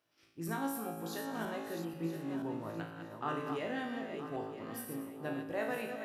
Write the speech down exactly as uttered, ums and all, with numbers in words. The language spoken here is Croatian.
I znala sam u početku na neka od njih biti ljubomorna, ali vjerujem u potpunosti da me prevari